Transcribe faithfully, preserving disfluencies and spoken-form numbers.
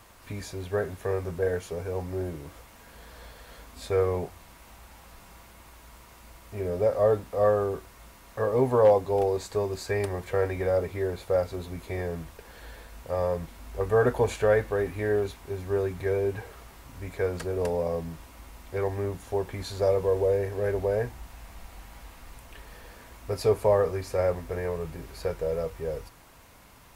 pieces right in front of the bear so he'll move. So, you know, that our our our overall goal is still the same of trying to get out of here as fast as we can. Um, a vertical stripe right here is, is really good because it'll um, it'll move four pieces out of our way right away. But so far, at least, I haven't been able to do, set that up yet.